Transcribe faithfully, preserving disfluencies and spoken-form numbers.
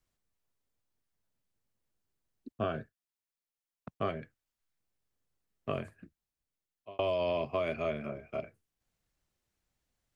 はい。はい。はい。ああ、はいはいはいはい。